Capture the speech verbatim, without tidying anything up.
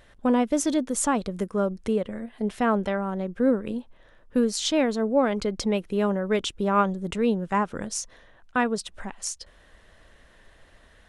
When I visited the site of the Globe Theatre and found thereon a brewery, whose shares are warranted to make the owner rich beyond the dream of avarice, I was depressed.